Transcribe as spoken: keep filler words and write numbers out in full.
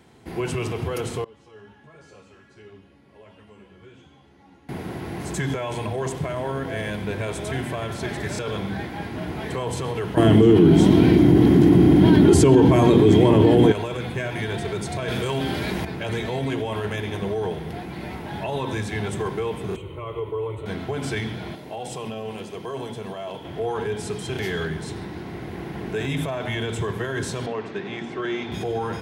which was the predecessor, predecessor to Electromotive Division. It's two thousand horsepower and it has two five sixty-seven twelve cylinder prime movers. The Silver Pilot was one of only eleven cab units of its type built and the only one remaining in the world. All of these units were built for the Chicago, Burlington, and Quincy, also known as the Burlington route or its subsidiaries. The E five units were very similar to the E three, four,